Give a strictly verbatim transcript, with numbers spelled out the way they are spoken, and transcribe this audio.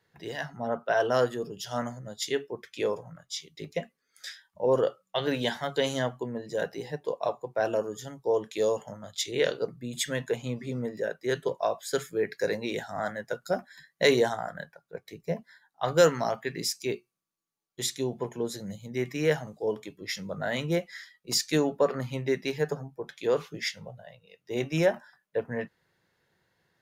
दिया है, हमारा पहला जो रुझान होना चाहिए पुट की ओर होना चाहिए, ठीक है। और अगर यहाँ कहीं आपको मिल जाती है तो आपका पहला रुझान कॉल की ओर होना चाहिए। अगर बीच में कहीं भी मिल जाती है तो आप सिर्फ वेट करेंगे यहाँ आने तक का या यहाँ आने तक का, ठीक है। अगर मार्केट इसके इसके ऊपर क्लोजिंग नहीं देती है हम कॉल की पोजीशन बनाएंगे, इसके ऊपर नहीं देती है तो हम पुट की ओर पोजीशन बनाएंगे। दे दिया डेफिनेटली